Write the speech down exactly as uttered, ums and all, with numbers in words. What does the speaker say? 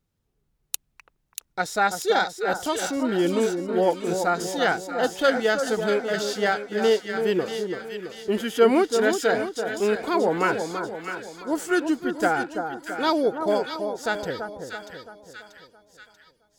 Asase a ɛtɔ so mmienu wɔ nsase a ɛtwa wiase ho ahyia ne Venus. Nhwehwɛmu kyerɛ sɛ nkwa wɔ Mars. Wofiri Jupiter na wokɔ Saturn.